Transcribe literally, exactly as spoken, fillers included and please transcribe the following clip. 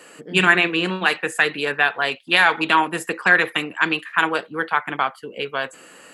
Mm-hmm. You know what I mean? Like this idea that like, yeah, we don't, this declarative thing. I mean, kind of what you were talking about too, Ava. It's